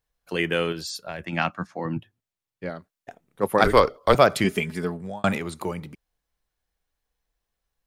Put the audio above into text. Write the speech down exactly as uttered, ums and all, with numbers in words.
Kaleidos, uh, I think, outperformed. Yeah. yeah. Go for it. I thought, I thought two things. Either one, it was going to be